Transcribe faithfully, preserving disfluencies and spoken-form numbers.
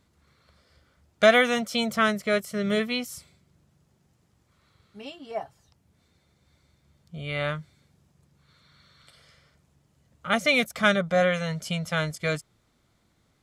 Better than Teen Titans Go to the Movies? Me, yes. Yeah. I think it's kind of better than Teen Titans Go.